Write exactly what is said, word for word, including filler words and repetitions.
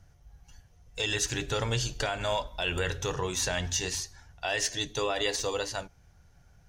El escritor mexicano Alberto Ruy Sánchez ha escrito varias obras ambientadas